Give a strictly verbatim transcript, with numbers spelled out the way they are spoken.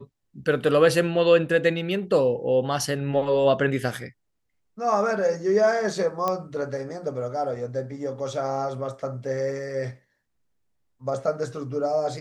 pero ¿te lo ves en modo entretenimiento o más en modo aprendizaje? No, a ver, eh, yo ya es en modo entretenimiento, pero claro, yo te pillo cosas bastante, bastante estructuradas